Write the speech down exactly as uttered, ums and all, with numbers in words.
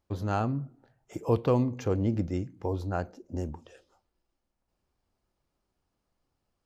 poznám, i o tom, čo nikdy poznať nebudem.